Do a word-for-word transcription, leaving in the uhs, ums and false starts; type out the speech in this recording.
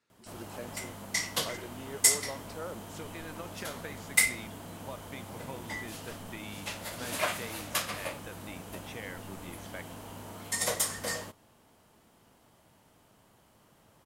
For the council, either near or long term. So in a nutshell, basically what's being proposed is that the amount of days uh, that the, the chair will be expected.